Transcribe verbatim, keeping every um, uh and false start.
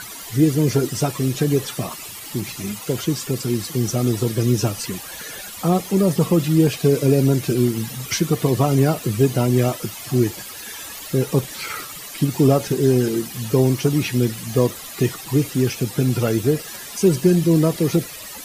wiedzą, że zakończenie trwa później. To wszystko, co jest związane z organizacją. A u nas dochodzi jeszcze element przygotowania, wydania płyt. Od kilku lat dołączyliśmy do tych płyt jeszcze pendrive'y ze względu na to, że